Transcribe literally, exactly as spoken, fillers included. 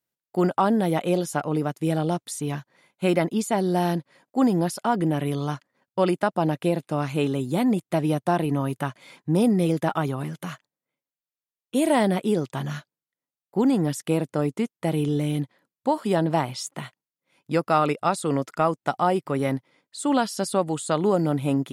Kun Anna ja Elsa olivat vielä lapsia, heidän isällään, kuningas Agnarilla, oli tapana kertoa heille jännittäviä tarinoita menneiltä ajoilta. Eräänä iltana kuningas kertoi tyttärilleen Pohjan väestä, joka oli asunut kautta aikojen sulassa sovussa luonnonhenki